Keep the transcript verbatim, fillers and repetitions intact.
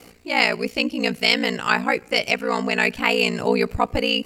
Yeah, we're thinking of them, and I hope that everyone went okay in all your property